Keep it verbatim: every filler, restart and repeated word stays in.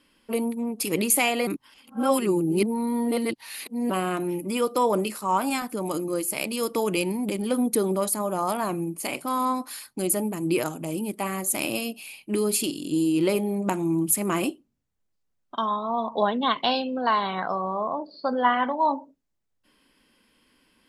Lên chị phải đi xe lên nơi lùn lên, lên, lên mà đi ô tô còn đi khó nha, thường mọi người sẽ đi ô tô đến đến lưng chừng thôi, sau đó là sẽ có người dân bản địa ở đấy người ta sẽ đưa chị lên bằng xe máy. Ờ, ủa nhà em là ở Sơn La đúng không?